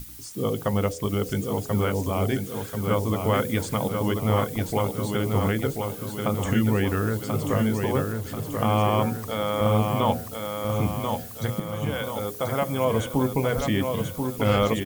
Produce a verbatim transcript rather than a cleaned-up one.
kamera sleduje princeznu zády. Byla to taková jasná odpověď na populární Tomb Raider a Tomb Raider, jak se správně slove. A no, no, řekněme, že ta hra měla rozporuplné přijetí.